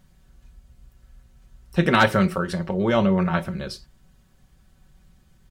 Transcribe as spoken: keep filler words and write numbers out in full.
Take an iPhone, for example. We all know what an iPhone is.